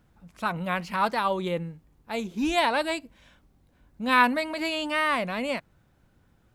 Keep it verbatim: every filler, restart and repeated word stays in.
สั่งงานเช้าจะเอาเย็นไอ้เหี้ยแล้วไอ้งานแม่งไม่ใช่ง่ายๆนะเนี่ย